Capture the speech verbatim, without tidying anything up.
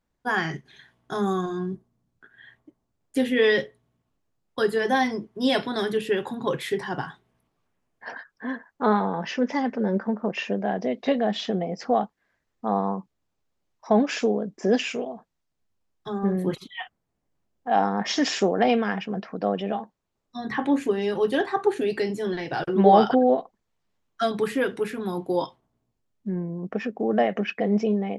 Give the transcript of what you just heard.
懒，嗯，就是我觉得你也不能就是空口吃它吧。嗯，蔬菜不能空口吃的，这这个是没错。嗯，红薯、紫薯，嗯，不嗯，是，呃，是薯类吗？什么土豆这种？嗯，它不属于，我觉得它不属于根茎类吧。如果，蘑菇，嗯，不是，不是蘑菇，嗯，不是菇类，不是根茎类